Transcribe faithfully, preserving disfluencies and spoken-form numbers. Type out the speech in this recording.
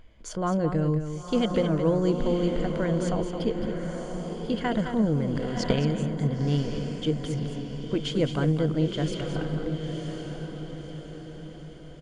So long ago, he had been a roly-poly pepper and salt kitten. He had a home in those days and a name, Gypsy, which he abundantly justified.